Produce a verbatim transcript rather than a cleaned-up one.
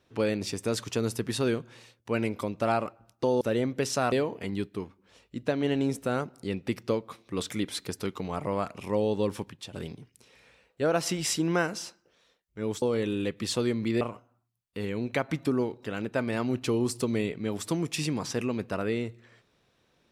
Pueden, si estás escuchando este episodio, pueden encontrar todo. Estaría empezando en YouTube. Y también en Insta y en TikTok, los clips, que estoy como arroba Rodolfo Picciardini. Y ahora sí, sin más, me gustó el episodio en video. Eh, un capítulo que la neta me da mucho gusto. Me, me gustó muchísimo hacerlo. Me tardé